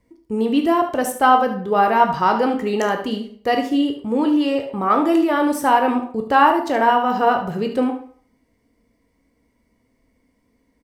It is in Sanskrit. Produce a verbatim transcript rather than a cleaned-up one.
निविदाप्रस्तावद्वारा भागं क्रीणाति तर्हि मूल्ये माङ्गल्यानुसारम् उतार चढावः भवितुं